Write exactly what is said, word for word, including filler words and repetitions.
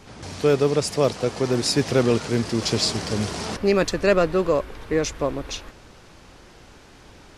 To je dobra stvar, tako da bi svi trebali krenuti učešće u tome. Njima će treba dugo još pomoć.